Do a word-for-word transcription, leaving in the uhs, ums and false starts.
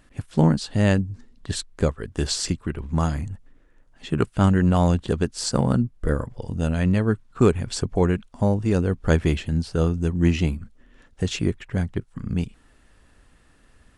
If Florence had discovered this secret of mine, I should have found her knowledge of it so unbearable that I never could have supported all the other privations of the regime that she extracted from me.